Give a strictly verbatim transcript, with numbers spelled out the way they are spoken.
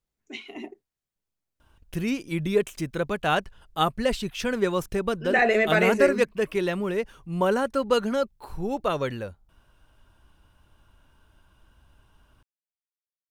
Three idiots चित्रपटात आपल्या शिक्षण व्यवस्थेबद्दल Dale, me अनादर parece. व्यक्त केल्यामुळे मला तो बघणं खूप आवडलं.